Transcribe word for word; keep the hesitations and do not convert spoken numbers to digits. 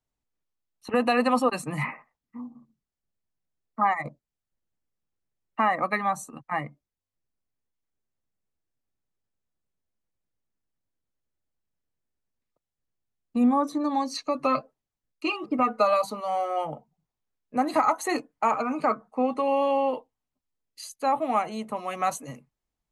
それは誰でもそうですね。はい。はい。わかります。はい。気持ちの持ち方。元気だったら、その、何かアクセ、あ、何か行動した方がいいと思いますね。